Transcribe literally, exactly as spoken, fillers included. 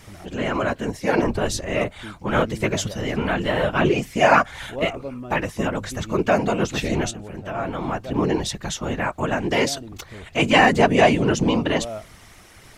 Nos le llamó la atención, entonces eh, una noticia que sucedía en una aldea de Galicia, eh, parecido a lo que estás contando, los vecinos se enfrentaban a un matrimonio, en ese caso era holandés. Ella ya vio ahí unos mimbres.